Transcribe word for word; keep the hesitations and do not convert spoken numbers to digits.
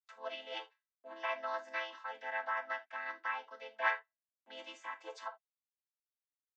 छोरीले उनलाई नजनाई हैदराबादमा काम पाएको देख्दा मेरी साथी छप